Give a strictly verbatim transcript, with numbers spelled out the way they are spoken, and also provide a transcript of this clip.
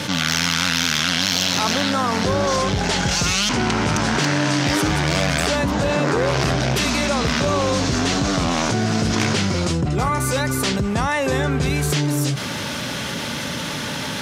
I've been on road. Sex, baby, take it on the road. Long sex on an island beach.